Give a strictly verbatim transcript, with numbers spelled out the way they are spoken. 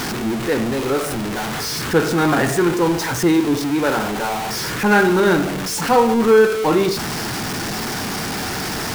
이기 때문에 그렇습니다. 그렇지만 말씀을 좀 자세히 보시기 바랍니다. 하나님은 사울을 버리시